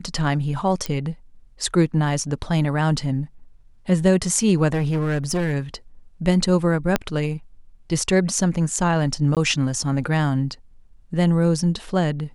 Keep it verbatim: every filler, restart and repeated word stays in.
to time he halted, scrutinized the plain around him, as though to see whether he were observed, bent over abruptly, disturbed something silent and motionless on the ground, then rose and fled.